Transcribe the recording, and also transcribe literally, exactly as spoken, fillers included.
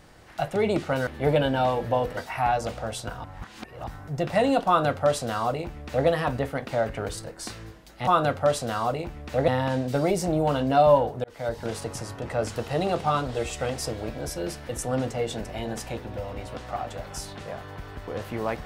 A three D printer, you're gonna know both has a personality. Depending upon their personality, they're gonna have different characteristics. And upon their personality, they're gonna, and the reason you wanna know their characteristics is because depending upon their strengths and weaknesses, its limitations and its capabilities with projects. Yeah. If you like